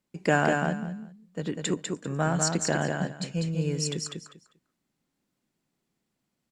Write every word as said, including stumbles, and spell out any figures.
a garden that it took the master gardener ten years to cook.